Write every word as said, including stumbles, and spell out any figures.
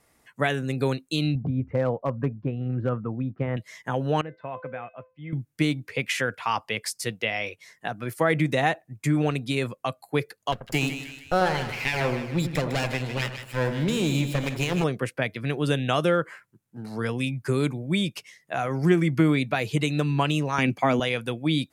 rather than going in detail of the games of the weekend. And I want to talk about a few big picture topics today. Uh, but before I do that, I do want to give a quick update on how week eleven went for me from a gambling perspective. And it was another really good week, uh, really buoyed by hitting the money line parlay of the week.